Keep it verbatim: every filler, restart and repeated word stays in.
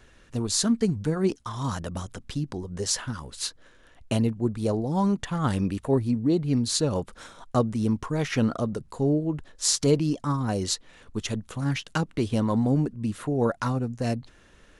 There was something very odd about the people of this house, and it would be a long time before he rid himself of the impression of the cold, steady eyes which had flashed up to him a moment before out of that